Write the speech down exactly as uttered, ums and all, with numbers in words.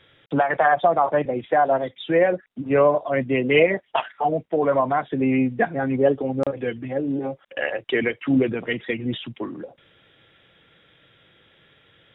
La réparation est en train d'être faite à l'heure actuelle. Il y a un délai. Par contre, pour le moment, c'est les dernières nouvelles qu'on a de Bell, là, euh, que le tout là, devrait être réglé sous peu. Là.